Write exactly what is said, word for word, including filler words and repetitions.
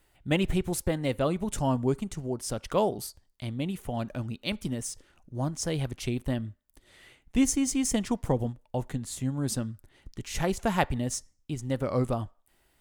Many people spend their valuable time working towards such goals, and many find only emptiness once they have achieved them. This is the essential problem of consumerism. The chase for happiness is never over.